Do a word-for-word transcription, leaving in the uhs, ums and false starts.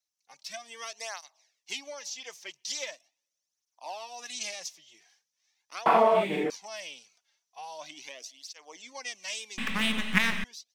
I'm telling you right now, he wants you to forget all that he has for you. I want you to claim all he has for you. You say, well, you want to name and claim and answers?